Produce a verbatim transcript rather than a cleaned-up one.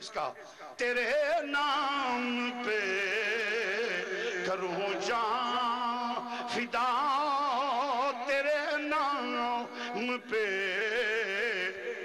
इसका तेरे नाम पे करूं जान फिदा, तेरे नाम पे